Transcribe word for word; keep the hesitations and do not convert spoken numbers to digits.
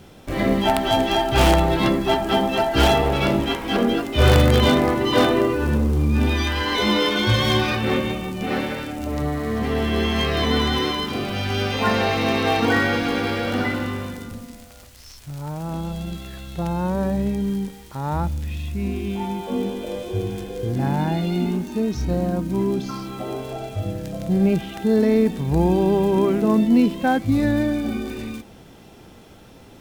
Servus, nicht leb wohl und nicht adieu.